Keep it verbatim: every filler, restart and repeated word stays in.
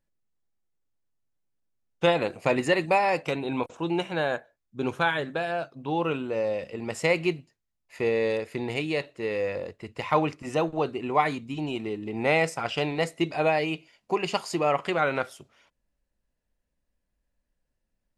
فعلا. فلذلك بقى كان المفروض ان احنا بنفعل بقى دور ال- المساجد في في ان هي ت- ت- تحاول تزود الوعي الديني لل- للناس، عشان الناس تبقى بقى ايه، كل شخص يبقى رقيب على نفسه.